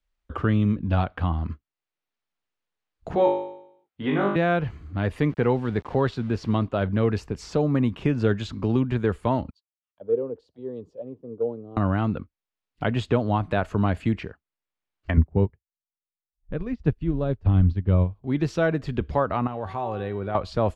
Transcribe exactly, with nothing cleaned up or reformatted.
cream dot com. Quote, you know, Dad, I think that over the course of this month, I've noticed that so many kids are just glued to their phones, and they don't experience anything going on around them. I just don't want that for my future. End quote. At least a few lifetimes ago, we decided to depart on our holiday without cell